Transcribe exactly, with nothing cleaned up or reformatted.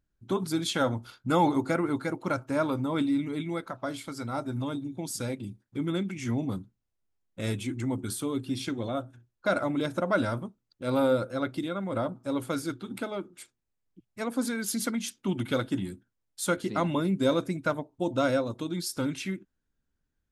Todos eles chamam. Não, eu quero, eu quero curatela. Não, ele, ele ele não é capaz de fazer nada. Não, ele não consegue. Eu me lembro de uma, é, de, de uma pessoa que chegou lá. Cara, a mulher trabalhava. Ela, ela queria namorar. Ela fazia tudo que ela, tipo, ela fazia essencialmente tudo que ela queria. Só que a Sim. mãe dela tentava podar ela a todo instante